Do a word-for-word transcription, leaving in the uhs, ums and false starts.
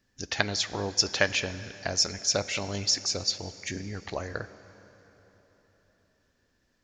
the tennis world's attention as an exceptionally successful junior player.